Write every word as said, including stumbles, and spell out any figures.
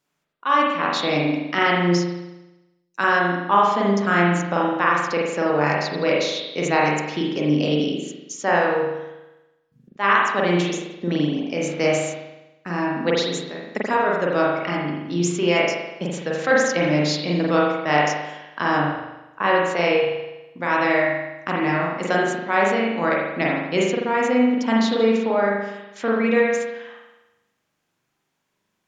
eye-catching and um, oftentimes bombastic silhouette, which is at its peak in the eighties. So that's what interests me, is this, um, which is the, the cover of the book, and you see it, it's the first image in the book that um, I would say rather, I don't know, is unsurprising, or no, is surprising potentially for, for readers.